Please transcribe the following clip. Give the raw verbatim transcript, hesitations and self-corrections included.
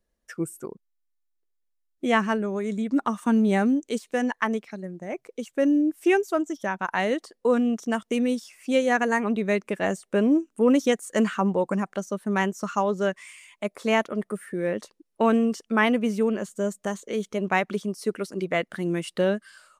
Tust du. Ja, hallo, ihr Lieben, auch von mir. Ich bin Annika Limbeck. Ich bin vierundzwanzig Jahre alt und nachdem ich vier Jahre lang um die Welt gereist bin, wohne ich jetzt in Hamburg und habe das so für mein Zuhause erklärt und gefühlt. Und meine Vision ist es, dass ich den weiblichen Zyklus in die Welt bringen möchte